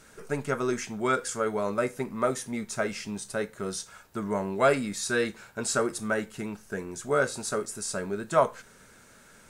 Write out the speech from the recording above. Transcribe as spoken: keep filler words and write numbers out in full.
think evolution works very well, and they think most mutations take us the wrong way, you see, and so it's making things worse, and so it's the same with a dog.